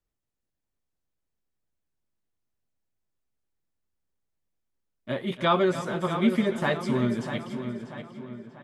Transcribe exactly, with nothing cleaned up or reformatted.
Äh, ich glaube, dass es einfach, wie viele Zeitzonen es gibt.